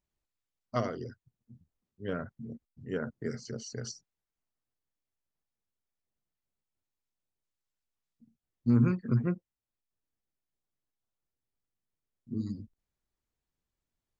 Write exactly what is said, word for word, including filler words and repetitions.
Oh yeah, yeah, yeah, yes, yes, yes. Hmm, hmm. Mm.